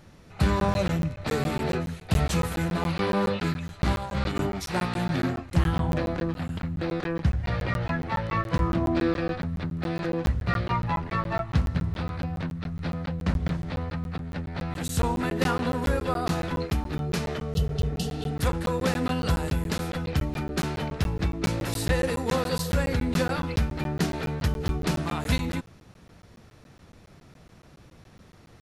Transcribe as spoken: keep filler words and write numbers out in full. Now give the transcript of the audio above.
Darling, baby, can't you feel my heartbeat? It's rocking you down. You sold me down the river, took away my life. Said it was a stranger. I hate you.